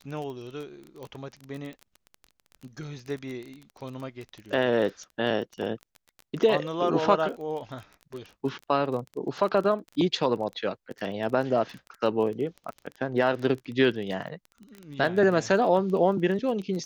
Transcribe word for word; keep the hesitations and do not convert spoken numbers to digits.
ne oluyordu? Otomatik beni gözde bir konuma getiriyordu. Evet, evet, evet. Bir de Anılar ufak olarak o... Heh, buyur. uf pardon. Ufak adam iyi çalım atıyor hakikaten ya. Ben de hafif kısa boyluyum hakikaten. Yardırıp gidiyordun yani. Ben de, de Yani evet. mesela on birinci on ikinci